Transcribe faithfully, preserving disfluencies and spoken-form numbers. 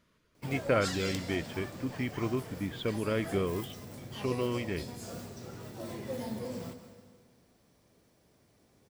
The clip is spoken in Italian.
In Italia, invece, tutti i prodotti di Samurai Girls sono inediti.